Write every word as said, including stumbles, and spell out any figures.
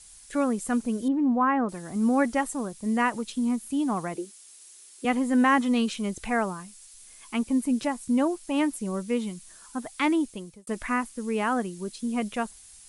Surely something even wilder and more desolate than that which he has seen already. Yet his imagination is paralyzed, and can suggest no fancy or vision of anything to surpass the reality which he had just